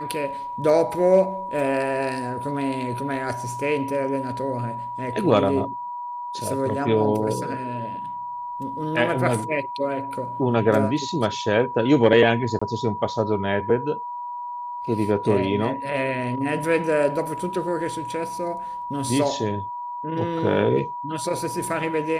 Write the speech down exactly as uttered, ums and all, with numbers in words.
anche dopo eh, come, come assistente allenatore. E Ecco, guarda, quindi se cioè, vogliamo può proprio essere un un è nome una, perfetto, ecco. una per grandissima tutti. scelta. Io vorrei anche se facessi un passaggio Nedved, che vive a Eh, ne- Torino. eh, Nedved, eh, dopo tutto quello che è successo, non so. Dici? Ok. Mm, non so se si fa rivedere